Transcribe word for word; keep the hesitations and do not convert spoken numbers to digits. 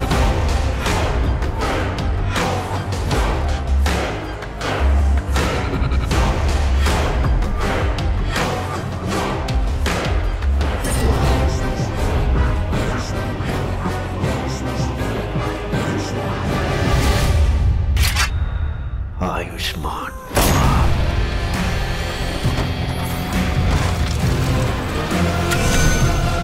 Ayushman.